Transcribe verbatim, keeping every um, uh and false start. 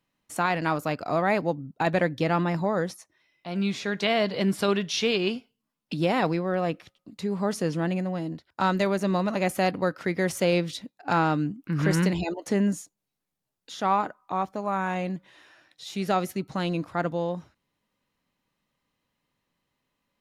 side. And I was like, all right, well, I better get on my horse. And you sure did. And so did she. Yeah, we were like two horses running in the wind. Um, there was a moment, like I said, where Krieger saved um, mm-hmm. Kristen Hamilton's shot off the line. She's obviously playing incredible.